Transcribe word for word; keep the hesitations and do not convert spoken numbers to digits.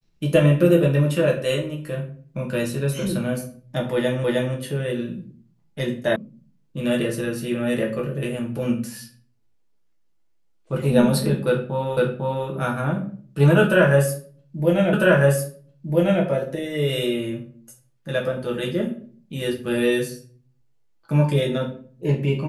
Y también pues depende mucho de la técnica, aunque a veces las personas apoyan, apoyan mucho el, el timing y no debería ser así, uno debería correr en puntos. Porque digamos que el cuerpo, cuerpo, ajá, primero trabajas, buena, la- trabajas buena la parte de, de la pantorrilla y después como que no, el pie